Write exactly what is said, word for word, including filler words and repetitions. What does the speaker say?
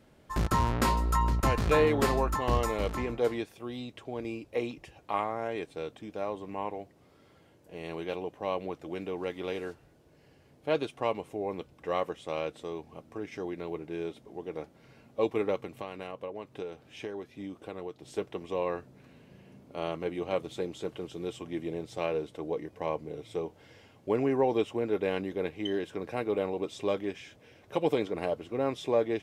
Alright, today we're going to work on a B M W three twenty-eight i. It's a two thousand model, and we got a little problem with the window regulator. I've had this problem before on the driver's side, so I'm pretty sure we know what it is, but we're going to open it up and find out. But I want to share with you kind of what the symptoms are. Uh, maybe you'll have the same symptoms, and this will give you an insight as to what your problem is. So when we roll this window down, you're going to hear it's going to kind of go down a little bit sluggish. A couple things going to happen. It's going to go down sluggish.